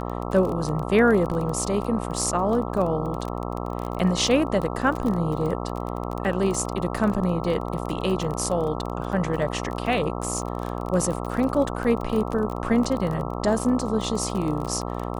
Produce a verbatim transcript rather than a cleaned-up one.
though it was invariably mistaken for solid gold, and the shade that accompanied it, at least it accompanied it if the agent sold a hundred extra cakes, was of crinkled crepe paper printed in a dozen delicious hues,